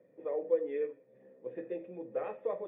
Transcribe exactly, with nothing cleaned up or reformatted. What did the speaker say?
usar o banheiro, você tem que mudar a sua rotina.